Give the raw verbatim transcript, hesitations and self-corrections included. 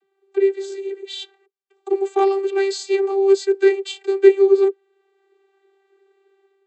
previsíveis. Como falamos mais em cima, o Ocidente também usa